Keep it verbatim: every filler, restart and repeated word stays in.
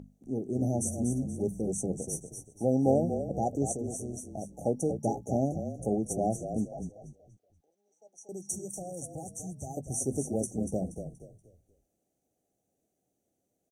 your in-house team with their service. Learn more about their services at carta.com forward slash Beacon. This episode of T F R is brought to you by Pacific Western Bank.